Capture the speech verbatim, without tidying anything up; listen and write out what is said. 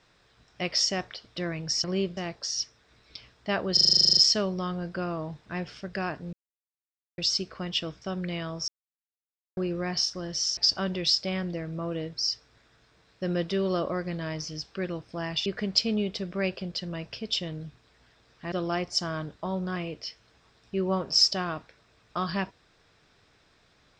except during sleep sex. That was so long ago, I've forgotten. Sequential thumbnails. We restless understand their motives. The medulla organizes brittle flash. You continue to break into my kitchen. I have the lights on all night. You won't stop. I'll have